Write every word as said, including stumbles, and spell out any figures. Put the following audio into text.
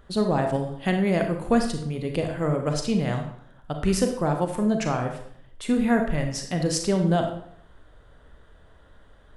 arrival, Henriette requested me to get her a rusty nail, a piece of gravel from the drive, two hairpins, and a steel nut.